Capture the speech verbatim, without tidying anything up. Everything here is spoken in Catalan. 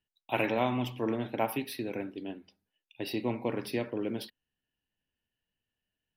Arreglava molts problemes gràfics i de rendiment, així com corregia problemes